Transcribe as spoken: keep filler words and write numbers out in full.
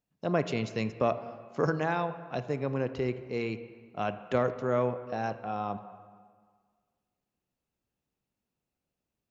That might change things, but for now, I think I'm going to take a, a dart throw at um,